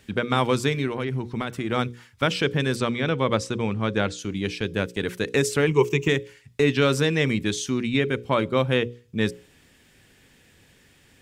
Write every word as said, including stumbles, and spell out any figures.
به مواضع نیروهای حکومت ایران و شبه نظامیان وابسته به اونها در سوریه شدت گرفته. اسرائیل گفته که اجازه نمیده سوریه به پایگاه نظامی